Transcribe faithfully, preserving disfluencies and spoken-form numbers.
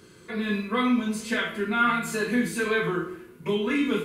And in Romans chapter nine said, whosoever believeth